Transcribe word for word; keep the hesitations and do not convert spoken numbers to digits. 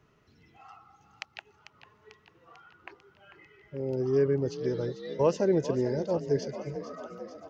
ये भी मछली है भाई, बहुत सारी मछली है यार, आप देख सकते हैं।